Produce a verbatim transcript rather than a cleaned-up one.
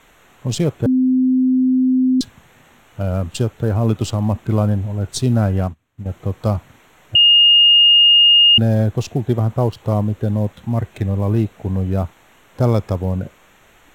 on sijoittaja, ää, sijoittaja hallitusammattilainen olet sinä ja, ja tota, tuossa kuultiin vähän taustaa, miten olet markkinoilla liikkunut ja tällä tavoin